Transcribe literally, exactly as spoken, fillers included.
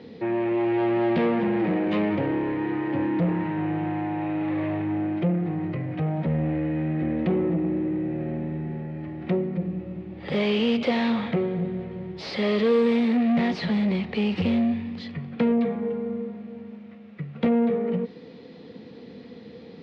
Lay down, settle in, that's when it begins.